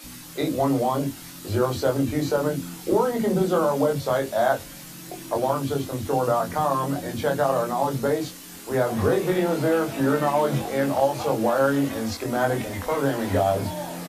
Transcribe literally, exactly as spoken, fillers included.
eight one one, zero seven two seven, or you can visit our website at alarm system store dot com and check out our knowledge base. We have great videos there for your knowledge and also wiring and schematic and programming guides